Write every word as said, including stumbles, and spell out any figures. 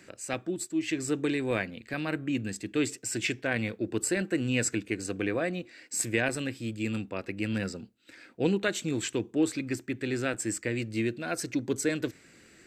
сопутствующих заболеваний, коморбидности, то есть сочетание у пациента нескольких заболеваний, связанных единым патогенезом. Он уточнил, что после госпитализации с ковид девятнадцать у пациентов